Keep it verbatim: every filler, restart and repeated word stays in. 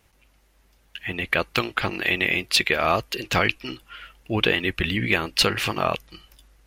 Eine Gattung kann eine einzige Art enthalten oder eine beliebige Anzahl von Arten.